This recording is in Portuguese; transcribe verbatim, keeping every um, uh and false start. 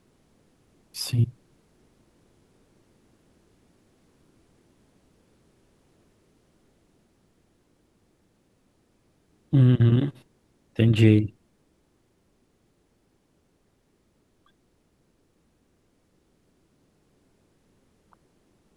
Sim. Uhum. Entendi.